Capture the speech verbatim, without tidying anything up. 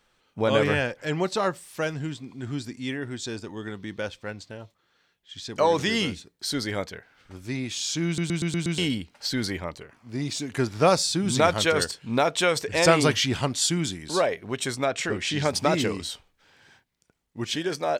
whenever. Oh yeah, and what's our friend who's who's the eater who says that we're going to be best friends now? She said, "Oh, the Susie Hunter, the Susie Susie Hunter, the because the Susie not Hunter, just not just. It any, sounds like she hunts Susies, right? Which is not true. So she hunts nachos, which she does not